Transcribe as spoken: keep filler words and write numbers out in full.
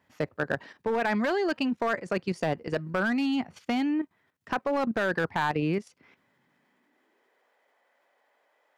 thick burger. But what I'm really looking for is, like you said, is a Bernie thin couple of burger patties.